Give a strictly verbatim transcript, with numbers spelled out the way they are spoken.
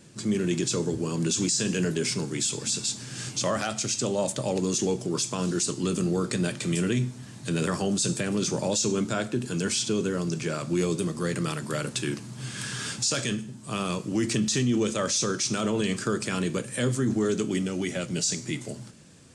Community gets overwhelmed as we send in additional resources. So our hats are still off to all of those local responders that live and work in that community, and that their homes and families were also impacted, and they're still there on the job. We owe them a great amount of gratitude. Second, uh, we continue with our search, not only in Kerr County, but everywhere that we know we have missing people.